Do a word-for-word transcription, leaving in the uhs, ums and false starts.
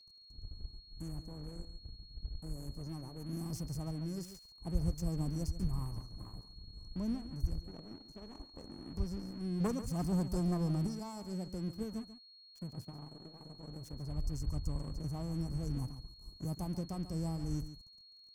Y la pobre, eh, pues nada, venía, se pasaba el mes, había fecha de Marías y nada, nada. Bueno, decía el cura, bueno, pues, bueno, pues ha rezado una Ave María, ha rezado un credo, se pasaba, la pobre, se pasaba tres y cuatro, rezaba doña Reina, y a tanto, tanto ya le